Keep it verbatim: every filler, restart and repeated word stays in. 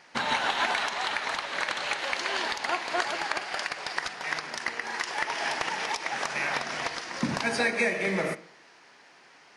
That's like, yeah, give him a